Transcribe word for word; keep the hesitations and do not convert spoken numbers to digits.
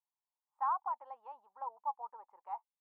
சாப்பாட்டுல ஏன் இவ்ளோ உப்பை போட்டு வச்சிருக்க?